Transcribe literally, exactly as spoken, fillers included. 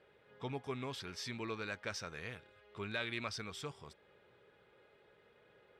¿Cómo conoce el símbolo de la casa de Él? Con lágrimas en los ojos.